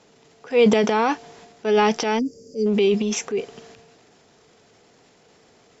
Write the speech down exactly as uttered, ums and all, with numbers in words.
Kueh Dadar Belacan and Baby Squid.